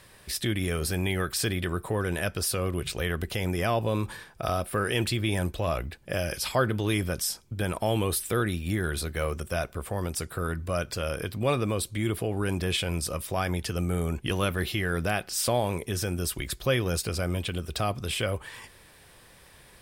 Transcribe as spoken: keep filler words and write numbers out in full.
studios in New York City to record an episode, which later became the album, uh, for M T V Unplugged. Uh, it's hard to believe that's been almost thirty years ago that that performance occurred, but uh, it's one of the most beautiful renditions of Fly Me to the Moon you'll ever hear. That song is in this week's playlist, as I mentioned at the top of the show.